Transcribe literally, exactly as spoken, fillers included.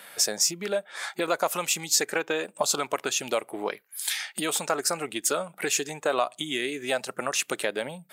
sensibile, iar dacă aflăm și mici secrete, o să le împărtășim doar cu voi. Eu sunt Alexandru Ghiță, președinte la E A, The Entrepreneurship Academy,